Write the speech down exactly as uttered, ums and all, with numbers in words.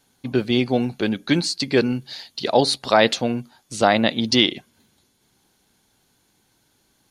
Die Bewegung begünstigen die Ausbreitung seiner Idee.